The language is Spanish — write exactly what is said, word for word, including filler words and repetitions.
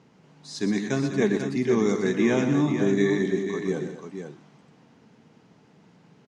semejante al estilo herreriano de El Escorial.